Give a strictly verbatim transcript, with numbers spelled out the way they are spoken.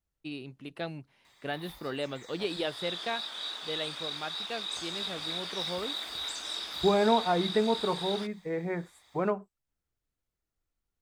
y implican grandes problemas. Oye, y acerca de la informática, ¿tienes algún otro hobby? Bueno, ahí tengo otro hobby, es, es- bueno,